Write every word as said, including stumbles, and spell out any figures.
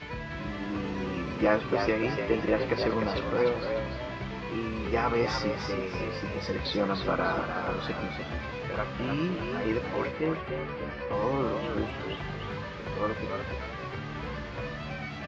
y ya después de ahí tendrías que hacer unas pruebas y ya ves si, si, si te seleccionan para, para los equipos. Pero aquí hay deporte de todos los gustos, de todo lo que